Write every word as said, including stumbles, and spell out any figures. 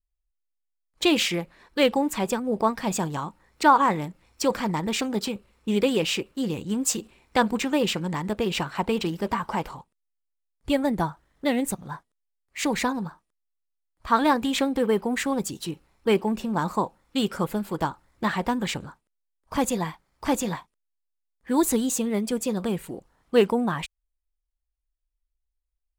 这时，魏公才将目光看向姚、赵二人，就看男的生得俊，女的也是一脸英气，但不知为什么男的背上还背着一个大块头，便问道：“那人怎么了？受伤了吗？”唐亮低声对魏公说了几句，魏公听完后立刻吩咐道：“那还耽搁什么？快进来，快进来！”如此一行人就进了魏府。魏公马